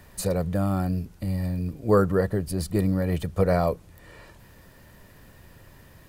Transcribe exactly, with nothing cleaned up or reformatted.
that I've done, and Word Records is getting ready to put out